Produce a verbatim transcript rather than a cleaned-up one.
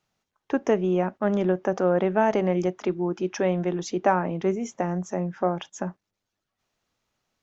Tuttavia, ogni lottatore varia negli attributi, cioè in velocità, in resistenza e in forza.